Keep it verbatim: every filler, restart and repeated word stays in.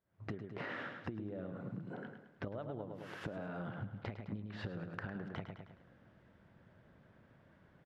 the the, uh, the level of uh, techniques, uh, kind of tech